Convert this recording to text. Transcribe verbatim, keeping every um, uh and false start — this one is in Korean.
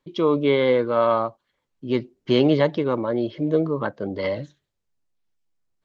쪽에가 이게 비행기 잡기가 많이 힘든 것 같던데.